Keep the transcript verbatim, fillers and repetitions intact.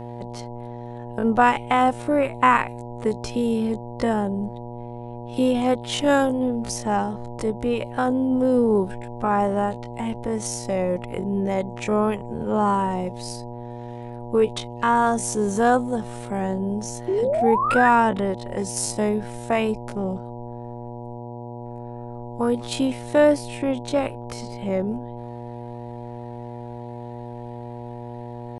and by every act that he had done, he had shown himself to be unmoved by that episode in their joint lives, which Alice's other friends had regarded as so fatal. When she first rejected him,